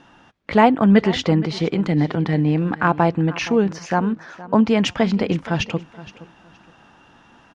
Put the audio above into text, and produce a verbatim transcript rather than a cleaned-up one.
Klein- und mittelständische Internetunternehmen arbeiten mit Schulen zusammen, um die entsprechende Infrastruktur